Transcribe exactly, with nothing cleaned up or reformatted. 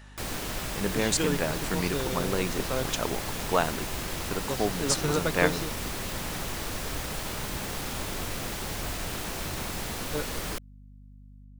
in a bearskin bag for me to put my legs in, which I will gladly, for the coldness was unbearable.